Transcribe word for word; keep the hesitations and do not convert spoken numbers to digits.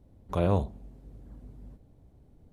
까요?